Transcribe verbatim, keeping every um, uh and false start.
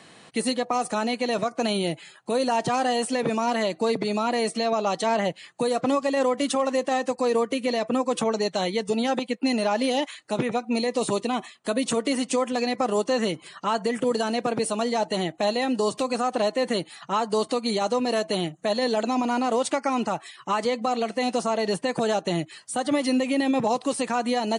किसी के पास खाने के लिए वक्त नहीं है, कोई लाचार है इसलिए बीमार है, कोई बीमार है इसलिए वह लाचार है, कोई अपनों के लिए रोटी छोड़ देता है तो कोई रोटी के लिए अपनों को छोड़ देता है। ये दुनिया भी कितनी निराली है, कभी वक्त मिले तो सोचना। कभी छोटी सी चोट लगने पर रोते थे, आज दिल टूट जाने पर भी समझ जाते हैं। पहले हम दोस्तों के साथ रहते थे, आज दोस्तों की यादों में रहते हैं। पहले लड़ना मनाना रोज का काम था, आज एक बार लड़ते हैं तो सारे रिश्ते खो जाते हैं। सच में जिंदगी ने हमें बहुत कुछ सिखा दिया।